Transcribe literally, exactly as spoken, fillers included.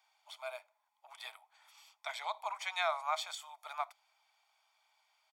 v smere úderu. Takže odporúčania naše sú pre na